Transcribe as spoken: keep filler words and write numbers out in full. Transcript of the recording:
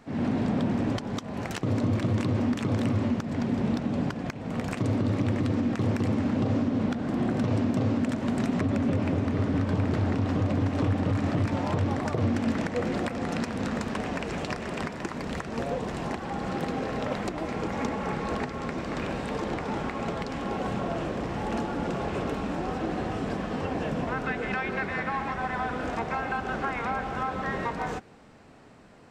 ご観覧の際は座ってご観覧